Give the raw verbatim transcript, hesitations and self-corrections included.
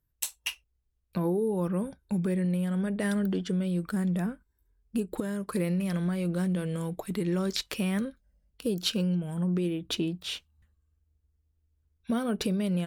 Awuro obedo nino ma dano ducu me Uganda gikwero kwede nino ma Uganda onongo kwede loc ken ki cing munu bedo i tic. Man otimme